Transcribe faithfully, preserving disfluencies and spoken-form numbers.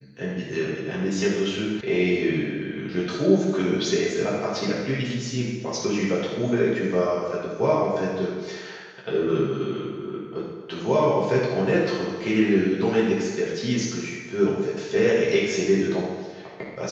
un bi heu, un désir dessus et heu, je trouve que c'est c'est la partie la plus difficile parce que tu vas trouver tu vas vas devoir en fait, heu heu, devoir en fait connaître quel est le domaine d'expertise que tu peux en fait faire et exceller dedans. Parce